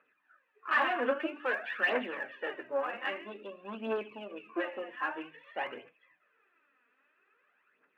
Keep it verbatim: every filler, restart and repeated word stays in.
"I am looking for a treasure," said the boy, and he immediately regretted having said it.